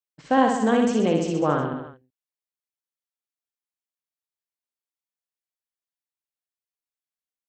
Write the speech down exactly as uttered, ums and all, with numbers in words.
first nineteen eighty-one.